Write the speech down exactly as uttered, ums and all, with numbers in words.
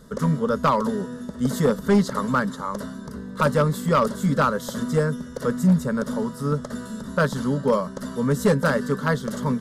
中国的道路的确非常漫长，它将需要巨大的时间和金钱的投资。但是如果我们现在就开始创